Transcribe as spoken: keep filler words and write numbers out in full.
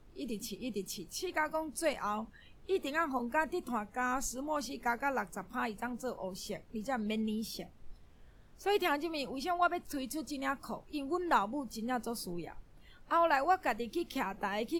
一直饲，一直饲，饲甲讲最后，一定要烘甲滴团加石墨烯加到六十趴，伊当做黑色，而且免染色。所以听即面，为什么我要推出即领裤？因为阮老母真正足需要。后来我家己去徛台去